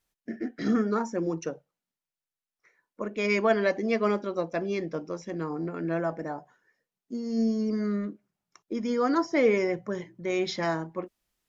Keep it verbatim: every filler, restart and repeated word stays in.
no hace mucho, porque bueno, la tenía con otro tratamiento, entonces no, no, no la operaba. Y, y digo, no sé después de ella, porque